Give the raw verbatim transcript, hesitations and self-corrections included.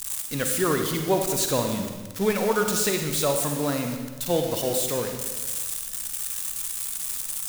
In a fury, he woke the scullion, who, in order to save himself from blame, told the whole story.